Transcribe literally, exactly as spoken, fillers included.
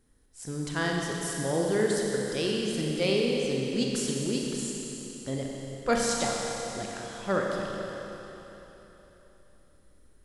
Sometimes it smolders for days and days and weeks and weeks, then it bursts out like a hurricane.